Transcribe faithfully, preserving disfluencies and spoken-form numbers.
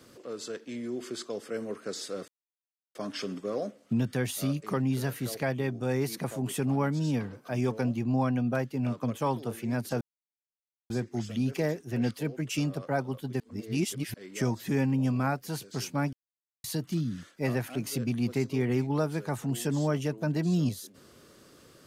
The E U fiscal framework has uh, functioned well. Në tërësi, korniza fiskale e B E-s ka funksionuar mirë. Ajo ka ndihmuar në mbajtjen në kontroll të financave publike dhe në tre përqind të pragut të deficitit, që u kthye në një macës për shmangjen së tij. Edhe fleksibiliteti i rregullave ka funksionuar gjatë pandemisë.